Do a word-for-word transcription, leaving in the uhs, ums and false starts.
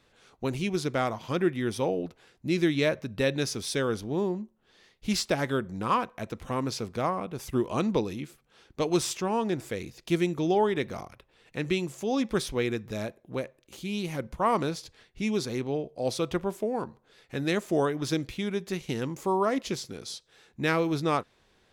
When he was about a hundred years old, neither yet the deadness of Sarah's womb, he staggered not at the promise of God through unbelief, but was strong in faith, giving glory to God, and being fully persuaded that what he had promised, he was able also to perform, and therefore it was imputed to him for righteousness. Now it was not